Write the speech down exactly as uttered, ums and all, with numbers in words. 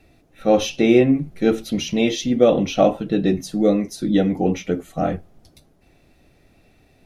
Frau Steen griff zum Schneeschieber und schaufelte den Zugang zu ihrem Grundstück frei.